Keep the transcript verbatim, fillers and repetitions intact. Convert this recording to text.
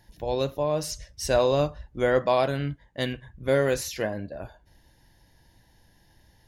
Follivos, Celle, Wiesbaden and Werestrande.